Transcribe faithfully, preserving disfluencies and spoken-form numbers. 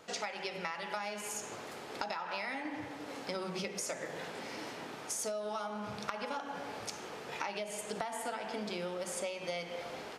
Try to give Matt advice about Aaron, it would be absurd. So um, I give up. I guess the best that I can do is say that